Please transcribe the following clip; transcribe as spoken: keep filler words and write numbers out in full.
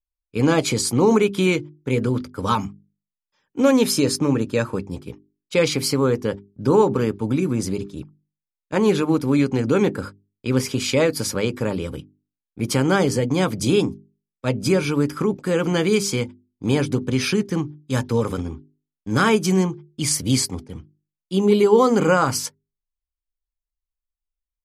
Иначе снумрики придут к вам. Но не все снумрики охотники. Чаще всего это добрые, пугливые зверьки. Они живут в уютных домиках и восхищаются своей королевой. Ведь она изо дня в день поддерживает хрупкое равновесие между пришитым и оторванным, найденным и свистнутым. И миллион раз